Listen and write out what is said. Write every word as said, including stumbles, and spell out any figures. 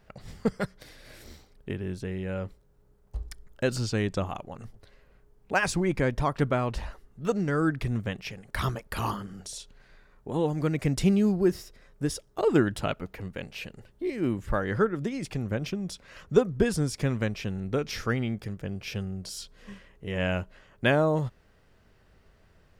No. It is a, uh, let's just say it's a hot one. Last week I talked about the nerd convention, Comic-Cons. Well, I'm going to continue with this other type of convention. You've probably heard of these conventions. The business convention, the training conventions. Yeah. Now,